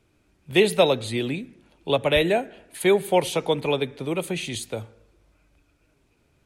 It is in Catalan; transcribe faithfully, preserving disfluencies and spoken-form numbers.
Des de l'exili, la parella féu força contra la dictadura feixista.